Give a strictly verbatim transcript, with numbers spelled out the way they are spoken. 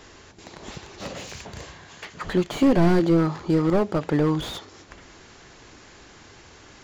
включи радио европа плюс